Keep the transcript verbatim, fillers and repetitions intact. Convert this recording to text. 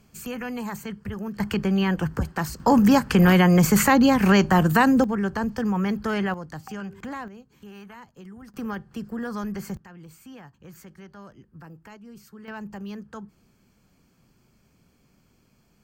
Hicieron es hacer preguntas que tenían respuestas obvias, que no eran necesarias, retardando por lo tanto el momento de la votación clave, que era el último artículo donde se establecía el secreto bancario y su levantamiento